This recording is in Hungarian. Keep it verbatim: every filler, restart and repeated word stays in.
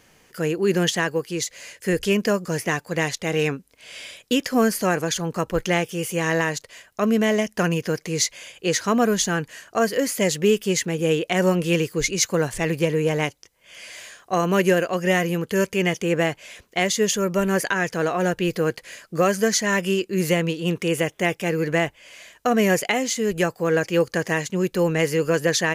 Újdonságok is, főként a gazdálkodás terén. Itthon Szarvason kapott lelkészi állást, ami mellett tanított is, és hamarosan az összes Békés megyei evangélikus iskola felügyelője lett. A magyar agrárium történetébe elsősorban az általa alapított Gazdasági Üzemi Intézettel került be, amely az első gyakorlati oktatást nyújtó mezőgazdaság